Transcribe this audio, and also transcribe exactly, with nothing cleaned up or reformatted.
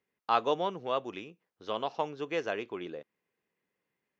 আগমন হোৱা বুলি জনসংযোগে জাৰি কৰিলে।